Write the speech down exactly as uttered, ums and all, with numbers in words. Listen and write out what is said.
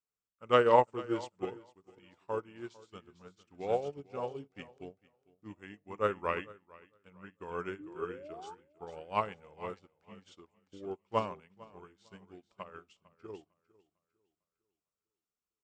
And I offer this book with the heartiest sentiments to all the jolly people who hate what I write and regard it very justly, for all I know, as a piece of poor clowning or a single tiresome joke.